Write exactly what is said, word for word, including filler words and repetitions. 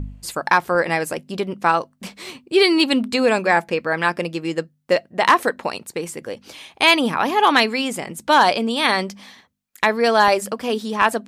for effort. And I was like, you didn't file, you didn't even do it on graph paper. I'm not going to give you the, the, the effort points, basically. Anyhow, I had all my reasons. But in the end, I realized, okay, he has a